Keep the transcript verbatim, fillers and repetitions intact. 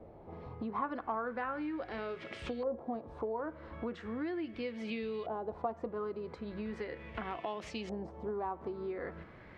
You have an R value of four point four, which really gives you uh, the flexibility to use it uh, all seasons throughout the year.